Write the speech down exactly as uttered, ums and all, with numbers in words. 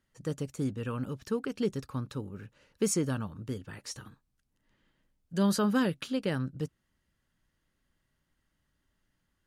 Detektivbyrån upptog ett litet kontor vid sidan om bilverkstan. De som verkligen